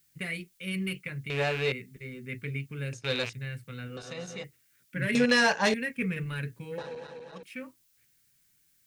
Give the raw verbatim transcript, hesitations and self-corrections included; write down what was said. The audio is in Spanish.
hay N cantidad de, de, de películas relacionadas con la docencia. Pero hay una, hay una que me marcó mucho,